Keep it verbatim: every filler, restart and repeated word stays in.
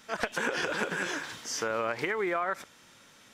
So uh, here we are.